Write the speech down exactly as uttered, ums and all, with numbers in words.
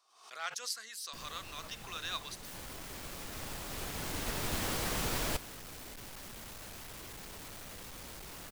ରାଜସାହୀ ସହର ନଦୀ କୂଳରେ ଅବସ୍ଥିତ।